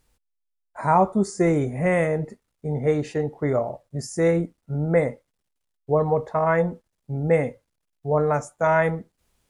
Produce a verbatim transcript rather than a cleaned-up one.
How to say hand in Haitian Creole? You say main. One more time, main. One last time,